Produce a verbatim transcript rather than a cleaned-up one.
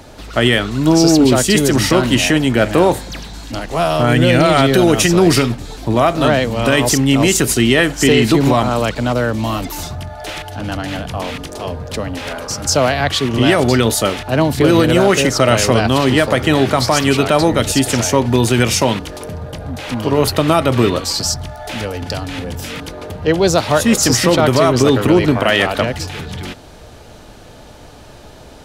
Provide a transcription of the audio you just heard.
А я, ну, System Shock еще не готов. А, не, а, ты очень нужен. Ладно, дайте мне месяц, и я перейду к вам. Я уволился. Было не очень хорошо, но я покинул компанию до того, как System Shock был завершен. Просто надо было. System Shock два был трудным проектом.